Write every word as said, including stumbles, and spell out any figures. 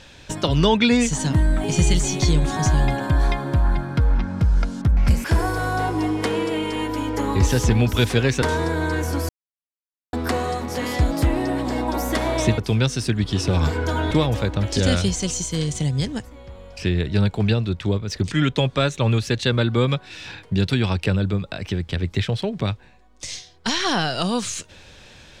C'est en anglais. C'est ça. Et c'est celle-ci qui est en français. Et ça, c'est mon préféré. Ça, ça tombe bien, c'est celui qui sort. Toi, en fait. Hein, qui Tout à a... fait. Celle-ci, c'est, c'est la mienne, ouais. Il y en a combien de toi? Parce que plus le temps passe, là on est au septième album. Bientôt il n'y aura qu'un album avec, avec tes chansons ou pas? Ah, oh,